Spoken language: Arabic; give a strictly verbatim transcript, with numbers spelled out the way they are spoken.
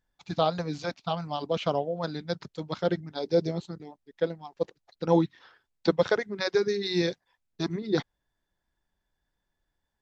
تتعلم ازاي تتعامل مع البشر عموما، لان انت بتبقى خارج من اعدادي مثلا، لو بنتكلم عن فتره الثانوي، بتبقى خارج من اعدادي.